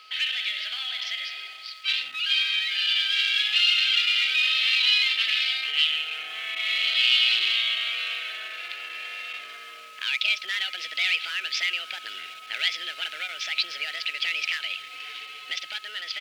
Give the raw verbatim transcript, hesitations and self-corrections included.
privileges of all its citizens. Our case tonight opens at the dairy farm of Samuel Putnam, a resident of one of the rural sections of your district attorney's county. Mister Putnam and his